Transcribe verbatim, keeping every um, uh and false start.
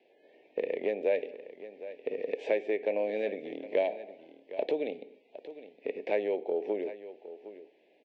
現在再生可能エネルギーが特に太陽光風力